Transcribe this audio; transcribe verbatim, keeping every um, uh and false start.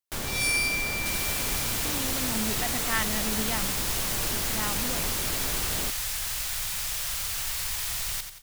มันมีราชการนะดูดิยังยาวด้วย